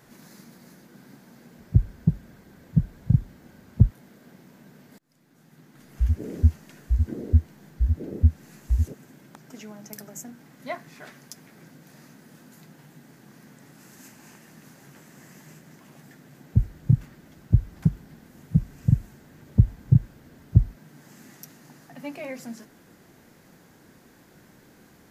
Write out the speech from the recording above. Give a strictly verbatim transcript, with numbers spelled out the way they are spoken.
Did you want to take a listen? Yeah, sure. I think I hear some